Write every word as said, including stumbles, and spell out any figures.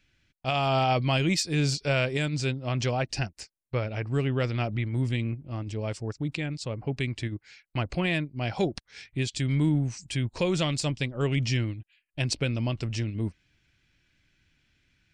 Uh, my lease is uh, ends in, on July tenth, but I'd really rather not be moving on July fourth weekend. So I'm hoping to, my plan, my hope is to move, to close on something early June and spend the month of June moving.